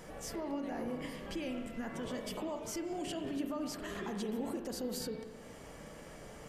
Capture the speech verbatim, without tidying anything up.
Słowo daję. Piękna to rzecz. Chłopcy muszą być w wojsku, a dziewuchy to są super.